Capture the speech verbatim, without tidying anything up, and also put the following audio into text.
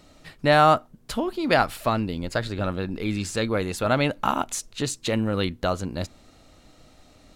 Now, talking about funding, it's actually kind of an easy segue, this one. I mean, arts just generally doesn't necessarily